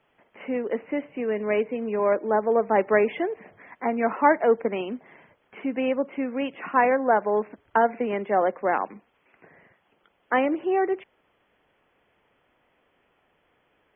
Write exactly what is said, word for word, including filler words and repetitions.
to assist you in raising your level of vibrations and your heart opening to be able to reach higher levels of the angelic realm. I am here to